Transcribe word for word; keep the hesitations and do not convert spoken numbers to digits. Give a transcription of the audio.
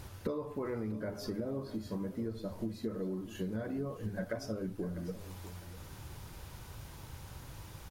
Todos fueron encarcelados y sometidos a juicio revolucionario en la Casa del Pueblo.